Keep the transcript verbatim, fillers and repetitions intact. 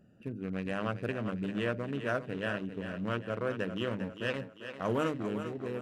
Yo, si me queda más cerca, más bien llega a toda mi casa ya y cogemos el carro desde aquí, o no sé. Ah, bueno, tú